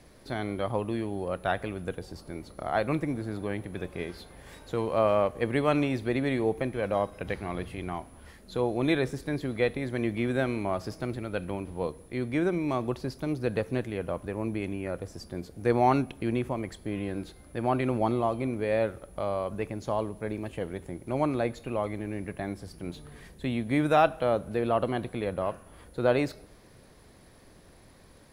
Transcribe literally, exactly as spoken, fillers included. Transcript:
and uh, how do you uh, tackle with the resistance? I don't think this is going to be the case. So, uh, everyone is very very open to adopt the technology now. So, only resistance you get is when you give them uh, systems you know that don't work. You give them uh, good systems, they definitely adopt, there won't be any uh, resistance. They want uniform experience, they want you know one login where uh, they can solve pretty much everything. No one likes to log in you know, into ten systems. So, you give that, uh, they will automatically adopt. So, that is